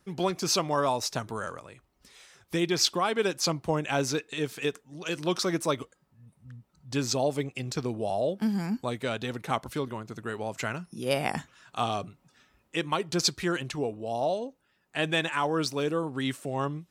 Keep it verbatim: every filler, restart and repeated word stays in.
blink to somewhere else temporarily. They describe it at some point as if it it looks like it's like dissolving into the wall, mm-hmm. like uh, David Copperfield going through the Great Wall of China. Yeah. Um, it might disappear into a wall and then hours later reform